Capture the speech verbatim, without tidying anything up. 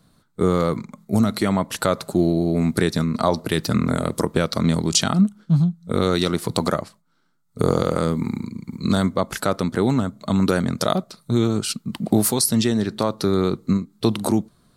Una că eu am aplicat cu un prieten, alt prieten apropiat al meu, Lucian, uh-huh. El e fotograf. Noi am aplicat împreună, amândoi am intrat și a fost în genere tot, tot grup